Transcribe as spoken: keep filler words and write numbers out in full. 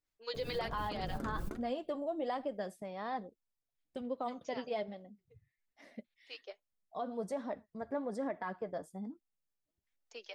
मुझे मिला के आठ। ग्यारह। हाँ नहीं, तुमको मिला के दस है यार, तुमको काउंट कर अच्छा। लिया है मैंने। ठीक है। और मुझे हट मतलब मुझे हटा के दस है ना। ठीक है।